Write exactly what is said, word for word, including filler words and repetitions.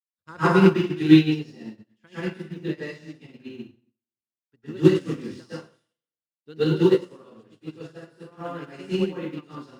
having big dreams and trying to be the best you can be. But do it for yourself. Don't do it for others, because that's the problem. I think where it becomes